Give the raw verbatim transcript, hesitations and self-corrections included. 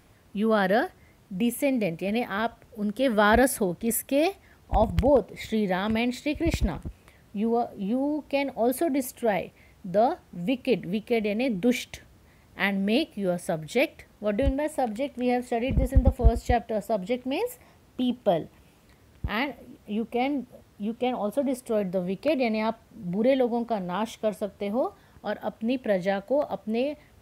You are a descendant, यानी आप उनके वारस हो, किसके? Of both Shri Ram and Shri Krishna. You you can also destroy the wicked, wicked यानी दुष्ट, and make your subject. What do you mean by subject? We have studied this in the first chapter. Subject means people. And you can you can also destroy the wicked, यानी आप बुरे लोगों का नाश कर सकते हो और अपनी प्रजा को, अपने